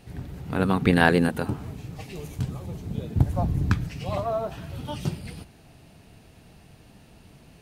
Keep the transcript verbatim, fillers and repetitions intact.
Malamang pinali na to.